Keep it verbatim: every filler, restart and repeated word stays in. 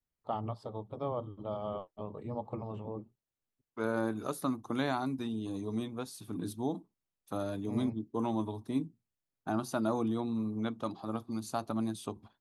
عن نفسك وكده ولا يومك كله مشغول؟ ب- اصلا الكليه عندي يومين بس في الاسبوع، فاليومين مم. بيكونوا مضغوطين. يعني مثلا اول يوم نبدا محاضرات من الساعه تمانية الصبح،